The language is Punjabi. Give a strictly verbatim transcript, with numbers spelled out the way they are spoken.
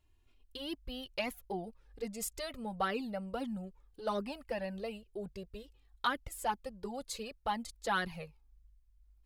ਈ P F O registered mobile number ਨੂੰ ਲੌਗਇਨ ਕਰਨ ਲਈ ਓ ਟੀ ਪੀ ਅੱਠ ਸੱਤ ਦੋ ਛੇ ਪੰਜ ਚਾਰ ਹੈ।